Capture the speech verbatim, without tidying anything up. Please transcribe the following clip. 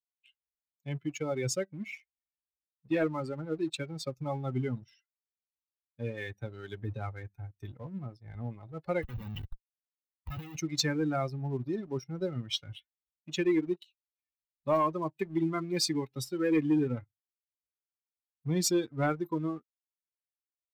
M P üç A'lar yasakmış. Diğer malzemeler de içeriden satın alınabiliyormuş. Eee tabii öyle bedavaya tatil olmaz yani. Onlar da para kazanacak. Para çok içeride lazım olur diye boşuna dememişler. İçeri girdik. Daha adım attık, bilmem ne sigortası, ver elli lira. Neyse verdik onu.